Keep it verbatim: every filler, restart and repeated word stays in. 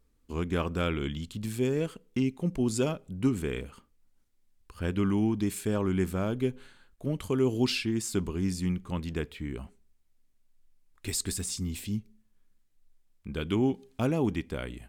regarda le liquide vert et composa deux vers. Près de l'eau déferlent les vagues, contre le rocher se brise une candidature. Qu'est-ce que ça signifie ? Dado alla au détail.